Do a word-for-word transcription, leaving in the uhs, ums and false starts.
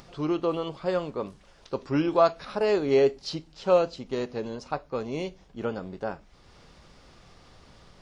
두루 도는 화형금, 또 불과 칼에 의해 지켜지게 되는 사건이 일어납니다.